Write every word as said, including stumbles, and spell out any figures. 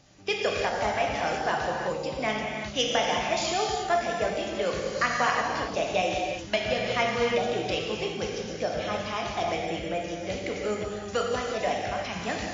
Tiếp tục tập cai máy thở và phục hồi chức năng. Hiện bà đã hết sốt, có thể giao tiếp được, ăn qua ống thông dạ dày. Bệnh nhân hai mươi đã điều trị Covid mười chín gần hai tháng tại Bệnh viện Bệnh nhiệt đới Trung ương, vượt qua giai đoạn khó khăn nhất.